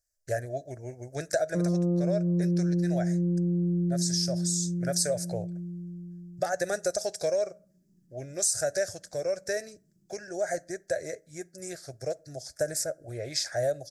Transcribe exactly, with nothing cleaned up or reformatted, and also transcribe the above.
يعني و... و... و... وانت قبل ما تاخد القرار انتوا الاتنين واحد، نفس الشخص بنفس الافكار. بعد ما انت تاخد قرار والنسخة تاخد قرار تاني، كل واحد بيبدأ يبني خبرات مختلفة ويعيش حياة مختلفة.